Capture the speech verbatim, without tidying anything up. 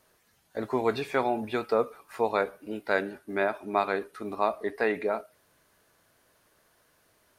Elle couvre différents biotopes, forêts, montagnes, mer, marais, toundra et taïga.